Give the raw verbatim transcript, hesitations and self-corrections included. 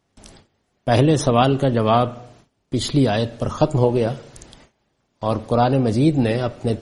पहले सवाल का जवाब पिछली आयत पर ख़त्म हो गया और कुरान मजीद ने अपने